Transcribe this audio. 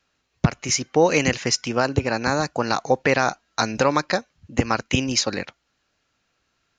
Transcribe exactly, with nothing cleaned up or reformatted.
Participó en el Festival de Granada con la ópera "Andrómaca", de Martín y Soler.